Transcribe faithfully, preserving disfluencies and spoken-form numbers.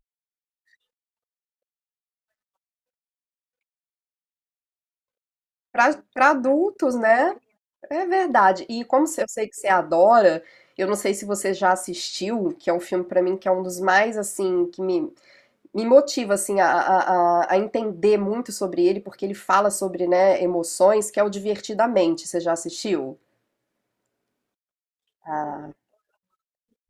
Para adultos, né? É verdade. E como eu sei que você adora, eu não sei se você já assistiu, que é um filme pra mim que é um dos mais assim que me me motiva assim a, a, a a entender muito sobre ele, porque ele fala sobre, né, emoções, que é o Divertidamente. Você já assistiu? Ah.